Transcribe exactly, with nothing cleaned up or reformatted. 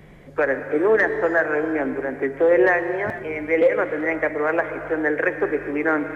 En una sola reunión durante todo el año, en realidad no tendrían que aprobar la gestión del resto que estuvieron